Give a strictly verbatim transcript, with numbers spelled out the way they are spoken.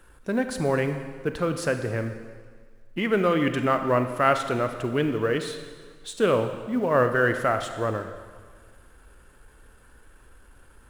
The next morning, the toad said to him, "Even though you did not run fast enough to win the race, still you are a very fast runner."